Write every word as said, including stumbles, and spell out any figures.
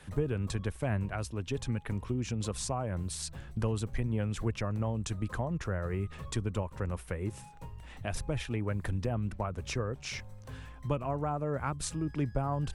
forbidden to defend as legitimate conclusions of science those opinions which are known to be contrary to the doctrine of faith, especially when condemned by the Church, but are rather absolutely bound